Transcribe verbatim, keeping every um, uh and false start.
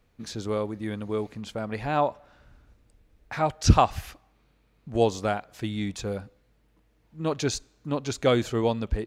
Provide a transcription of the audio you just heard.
as well with you and the Wilkins family. How how tough was that for you to not just not just go through on the pitch,